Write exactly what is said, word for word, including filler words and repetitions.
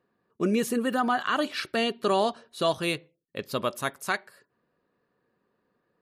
Und wir sind wieder mal arg spät dran, sag ich, jetzt aber zack, zack.